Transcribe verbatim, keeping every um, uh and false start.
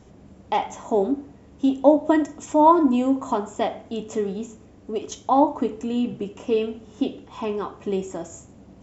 At home he opened four new concept eateries which all quickly became hip hangout places